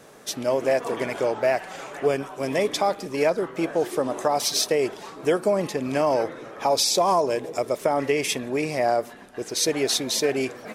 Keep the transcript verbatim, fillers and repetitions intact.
Know that they're going to go back. When when they talk to the other people from across the state, they're going to know how solid of a foundation we have with the city of Sioux City